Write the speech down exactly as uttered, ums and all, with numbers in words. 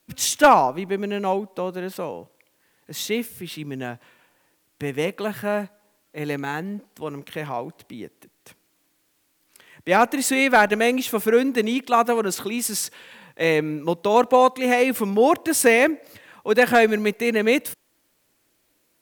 zu stehen, wie bei einem Auto oder so. Ein Schiff ist in einem beweglichen Element, das ihm keinen Halt bietet. Beatrice und ich werden manchmal von Freunden eingeladen, die ein kleines ähm, Motorboot haben auf dem Murtensee. Und dann können wir mit ihnen mitfahren.